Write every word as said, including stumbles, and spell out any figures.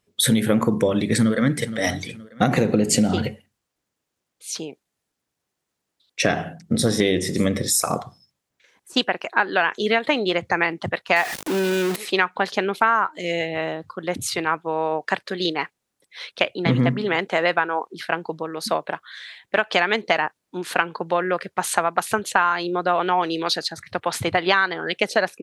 sono i francobolli, che sono veramente belli, anche da Sì, collezionare. sì. Cioè, non so se, se ti è mai interessato. Sì, perché allora, in realtà indirettamente, perché mh, fino a qualche anno fa eh, collezionavo cartoline che Mhm. inevitabilmente avevano il francobollo sopra, però chiaramente era un francobollo che passava abbastanza in modo anonimo, cioè c'era scritto Poste Italiane, non è che c'era scritto